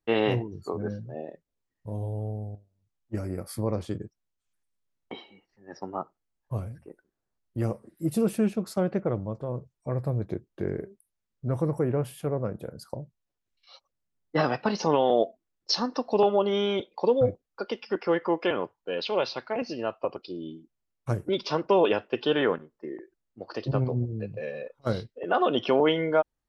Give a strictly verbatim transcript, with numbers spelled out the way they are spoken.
ええ、そうですそうですね。ね。ああ。いやいや、素晴らしいです。ええ、全然そんな、はい。ですけど。いや、一度就職されてからまた改めてって、なかなかいらっしゃらないんじゃないですか？いや、やっぱりその、ちゃんと子供に、子はい。供が結局教育を受けるのって、将来社会人になった時はい。にちゃんとやっていけるようにっていう目的うーだと思ってん。て、はい。えなのに教員が